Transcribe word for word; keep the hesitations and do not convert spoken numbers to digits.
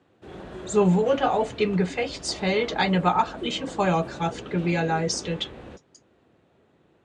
So wurde auf dem Gefechtsfeld eine beachtliche Feuerkraft gewährleistet.